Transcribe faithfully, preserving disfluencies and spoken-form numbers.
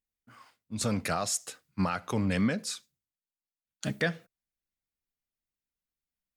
unseren Gast Marco Nemetz. Danke.